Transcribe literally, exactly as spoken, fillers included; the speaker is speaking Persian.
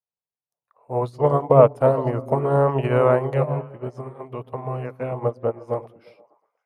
حوض رو هم باید تعمیر کنم، یه رنگ آبی بزنم، دوتا مایع قرمز بندازم توش.